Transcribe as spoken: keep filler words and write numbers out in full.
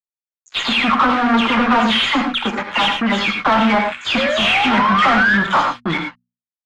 Przeciwko niemu kierowali wszystkie straszne historie wszystkich śmiertelnych wokół.